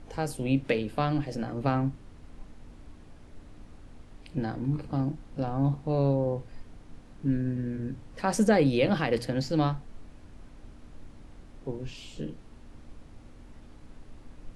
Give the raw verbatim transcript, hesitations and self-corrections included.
它属于北方还是南方？南方。然后，嗯，它是在沿海的城市吗？不是。